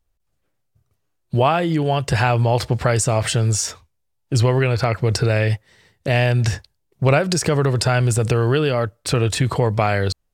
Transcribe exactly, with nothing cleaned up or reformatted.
Why you want to have multiple price options is what we're going to talk about today. And what I've discovered over time is that there really are sort of two core buyers.